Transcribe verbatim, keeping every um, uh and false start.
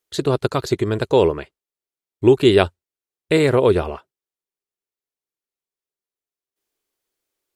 kaksituhattakaksikymmentäkolme. Lukija Eero Ojala.